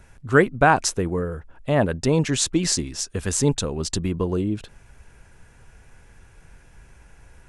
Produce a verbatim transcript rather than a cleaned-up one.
Great bats they were, and a dangerous species, if Jacinto was to be believed.